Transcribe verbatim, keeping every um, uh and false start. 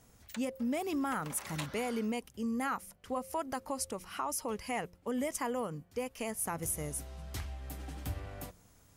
Yet many moms can barely make enough to afford the cost of household help or let alone daycare services.